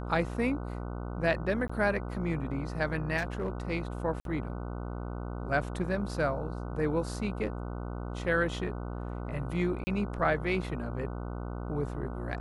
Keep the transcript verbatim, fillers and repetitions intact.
I think that democratic communities have a natural taste for freedom. Left to themselves, they will seek it, cherish it, and view any privation of it with regret.